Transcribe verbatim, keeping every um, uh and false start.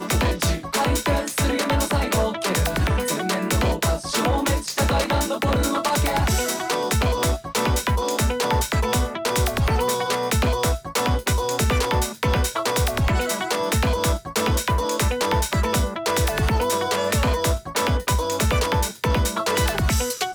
ベンチ回転する夢の最高級前面のフォーカス消滅した階段のボルのパケ